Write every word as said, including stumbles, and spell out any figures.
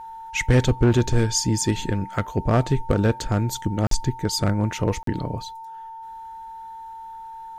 Später bildete sie sich in Akrobatik, Ballett, Tanz, Gymnastik, Gesang und Schauspiel aus.